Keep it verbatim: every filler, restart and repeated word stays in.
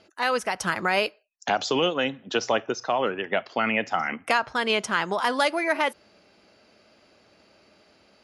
I always got time, right? Absolutely. Just like this caller, they've got plenty of time. Got plenty of time. Well, I like where your head's